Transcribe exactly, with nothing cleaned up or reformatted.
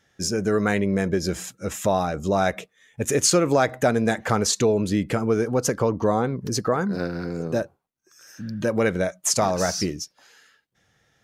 the remaining members of, of five. Like it's it's sort of like done in that kind of Stormzy kind of, what's that called? Grime? Is it grime? Uh, that that whatever that style yes. of rap is.